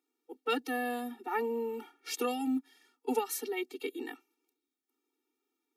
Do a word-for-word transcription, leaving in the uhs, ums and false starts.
und Böden, Wände, Strom und Wasserleitungen rein.